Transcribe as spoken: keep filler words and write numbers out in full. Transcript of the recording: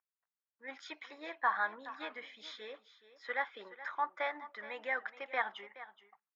Multiplié par un millier de fichiers, cela fait une trentaine de mégaoctets perdus.